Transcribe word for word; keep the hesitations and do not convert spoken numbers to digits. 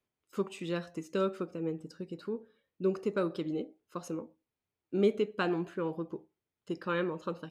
faut que tu gères tes stocks, faut que tu amènes tes trucs et tout. Donc tu es pas au cabinet, forcément, mais tu es pas non plus en repos. Tu es quand même en train de faire